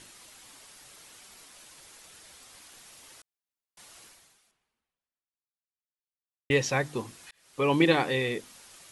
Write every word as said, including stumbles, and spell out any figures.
Sí, exacto. Pero mira, eh